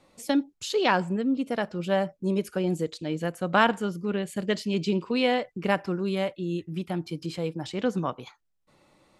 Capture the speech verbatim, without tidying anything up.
Jestem przyjaznym w literaturze niemieckojęzycznej, za co bardzo z góry serdecznie dziękuję, gratuluję i witam Cię dzisiaj w naszej rozmowie.